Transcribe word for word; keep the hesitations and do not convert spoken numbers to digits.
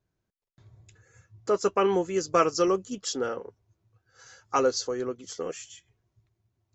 To, co pan mówi, jest bardzo logiczne, ale w swojej logiczności.